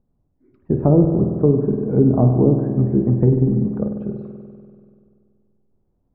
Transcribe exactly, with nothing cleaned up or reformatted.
His house was full of his own artwork, including paintings and sculptures.